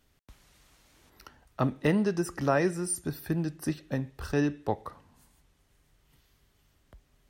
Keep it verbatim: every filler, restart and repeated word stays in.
Am Ende des Gleises befindet sich ein Prellbock.